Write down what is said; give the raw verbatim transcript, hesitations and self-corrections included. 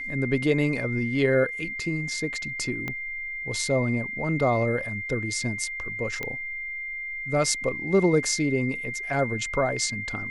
in the beginning of the year eighteen sixty-two was selling at one dollar and thirty cents per bushel, thus but little exceeding its average price in time